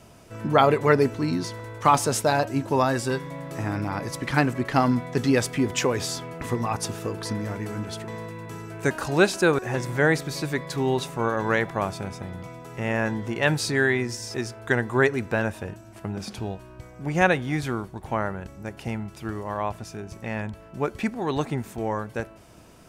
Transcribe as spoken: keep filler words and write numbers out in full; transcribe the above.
route it where they please, process that, equalize it, and uh, it's kind of become the D S P of choice for lots of folks in the audio industry. The Callisto has very specific tools for array processing, and the M series is going to greatly benefit from this tool. We had a user requirement that came through our offices, and what people were looking for that